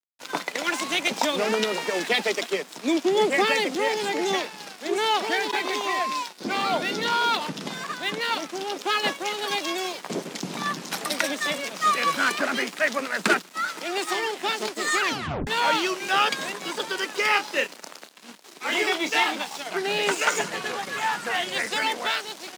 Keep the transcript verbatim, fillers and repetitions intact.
They want us to take the children. No, no, no, no, we can't take the kids. No, come on, can't take the kids. No, no, can't take the kids. No. Venga, venga. Come on, Pale, prende Magnu. I think they'll be safe with us. It's not gonna be safe with them. It's not. In this whole concentration. No. Are you nuts? Listen to the captain. Are you gonna be safe with us, sir? Please listen to the captain. In this whole concentration.